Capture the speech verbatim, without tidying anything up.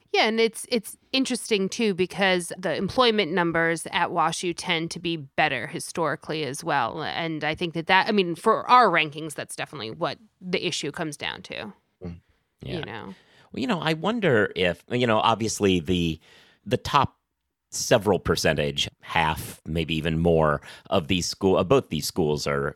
Yeah, and it's it's interesting, too, because the employment numbers at WashU tend to be better historically as well. And I think that that, I mean, for our rankings, that's definitely what the issue comes down to, yeah. you know. Well, you know, I wonder if, you know, obviously the the top several percentage, half, maybe even more of these school, of both these schools are